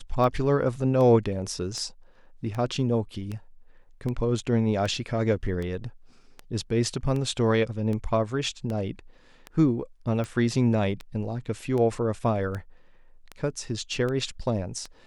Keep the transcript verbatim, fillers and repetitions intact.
popular of the No dances, the Hachinoki, composed during the Ashikaga period, is based upon the story of an impoverished knight who, on a freezing night and lack of fuel for a fire, cuts his cherished plants